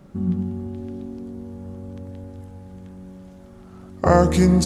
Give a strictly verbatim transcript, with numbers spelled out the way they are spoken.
I can